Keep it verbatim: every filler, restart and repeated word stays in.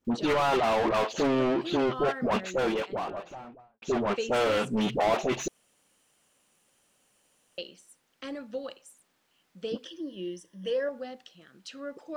ที่ว่าเราเราสู้สู้พวกมอนสเตอร์เยอะกว่าเราสร้างสู้มอนสเตอร์มีบอสให้ face and a voice. They can use their webcam to record